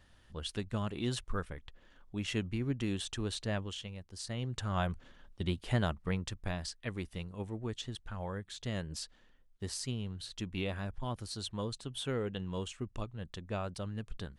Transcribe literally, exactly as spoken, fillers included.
that God is perfect, we should be reduced to establishing at the same time that he cannot bring to pass everything over which his power extends. This seems to be a hypothesis most absurd and most repugnant to God's omnipotence.